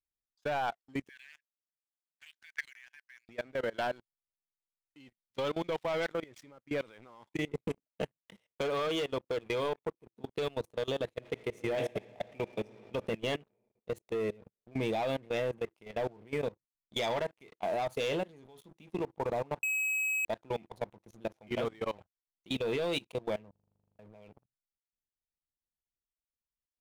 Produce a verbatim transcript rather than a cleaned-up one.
O sea, literal, dos categorías dependían de Belal. Y todo el mundo fue a verlo y encima pierde, ¿no? Sí. Pero oye, lo perdió porque tuvo que demostrarle a la gente que sí da espectáculo, pues lo tenían este humillado en redes de que era aburrido. Y ahora que, o sea, él arriesgó su título por dar una espectáculo, o sea, porque se las compró. Y lo dio. Y lo dio y qué bueno, la verdad.